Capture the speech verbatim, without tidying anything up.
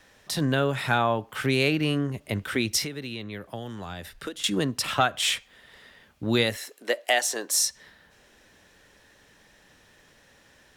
to know how creating and creativity in your own life puts you in touch with the essence